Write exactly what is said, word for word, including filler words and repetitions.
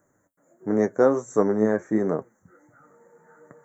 мне кажется, мне афина